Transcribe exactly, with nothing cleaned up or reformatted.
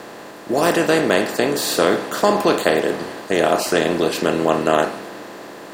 "Why do they make things so complicated?" he asked the Englishman one night.